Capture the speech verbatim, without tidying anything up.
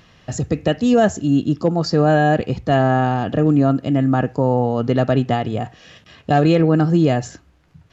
las expectativas y, y cómo se va a dar esta reunión en el marco de la paritaria. Gabriel, buenos días.